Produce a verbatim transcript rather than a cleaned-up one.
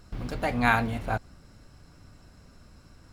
มันก็แต่งงานไงสัตว์